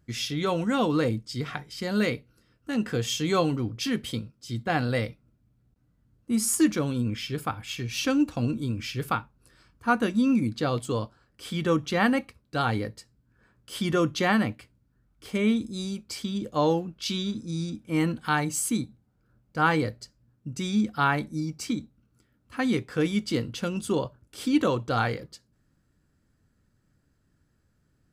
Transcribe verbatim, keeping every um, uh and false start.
与食用肉类及海鲜类，但可食用乳制品及蛋类。第四种饮食法是生酮饮食法，它的英语叫做 ketogenic diet。ketogenic K E T O G E N I C diet D I E T， 它也可以简称作 keto diet。